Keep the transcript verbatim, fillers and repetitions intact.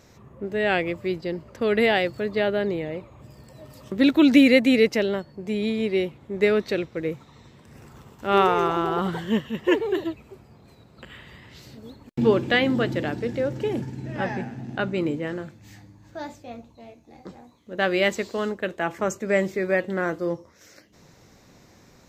दे आगे पिजन थोड़े आए पर ज्यादा नहीं आए। बिल्कुल धीरे धीरे चलना, धीरे दे वो चल पड़े। आ बहुत टाइम बच रहा बेटे। ओके अभी अभी नहीं जाना। फर्स्ट बेंच पे बैठना। बता भी ऐसे कौन करता फर्स्ट बेंच पे बैठना। तो